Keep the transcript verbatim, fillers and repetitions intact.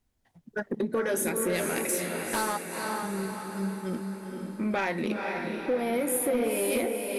Decorosa se llama eso. Ah, mm, vale. Puede ser.